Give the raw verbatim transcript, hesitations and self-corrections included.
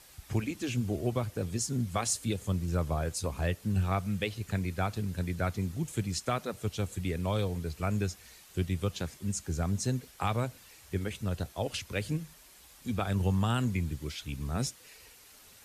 politischen Beobachter wissen, was wir von dieser Wahl zu halten haben, welche Kandidatinnen und Kandidaten gut für die Start-up-Wirtschaft, für die Erneuerung des Landes, für die Wirtschaft insgesamt sind. Aber wir möchten heute auch sprechen über einen Roman, den du geschrieben hast.